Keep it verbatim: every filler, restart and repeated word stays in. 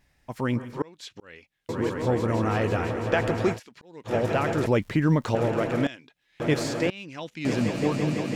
offering throat spray with povidone iodine. That completes the protocol doctors like Peter McCullough recommend. If staying healthy is important,